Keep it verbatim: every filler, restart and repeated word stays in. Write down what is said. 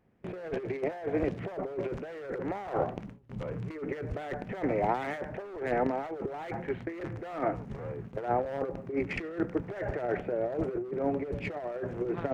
If he has any trouble today or tomorrow, but he'll get back to me. I have told him I would like to see it done, but I want to be sure to protect ourselves that we don't get charged with something.